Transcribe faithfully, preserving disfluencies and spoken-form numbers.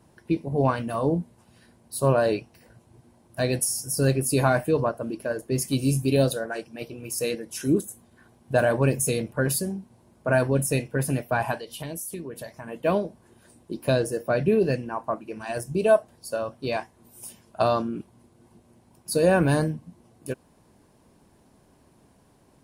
people who I know, so like I could so they can see how I feel about them, because basically these videos are like making me say the truth that I wouldn't say in person, but I would say in person if I had the chance to, which I kind of don't, because if I do, then I'll probably get my ass beat up. So yeah, um, so yeah, man.